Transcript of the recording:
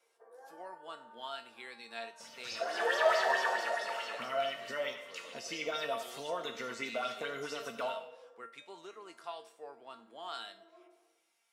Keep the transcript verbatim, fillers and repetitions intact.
four one one here in the United States. All right, great. I see you got a Florida jersey back there. Who's at the dog? Where people literally called four one one